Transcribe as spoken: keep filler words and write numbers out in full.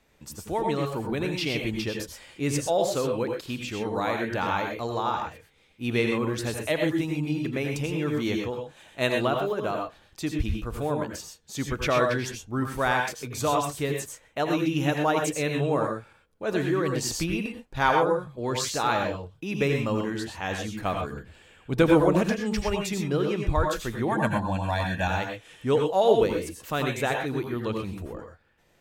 The formula for winning championships is also what keeps your ride or die alive. eBay Motors has everything you need to maintain your vehicle and level it up to peak performance. Superchargers, roof racks, exhaust kits, L E D headlights, and more. Whether you're into speed, power, or style, eBay Motors has you covered. With over one hundred twenty-two million parts for your number one ride or die, you'll always find exactly what you're looking for.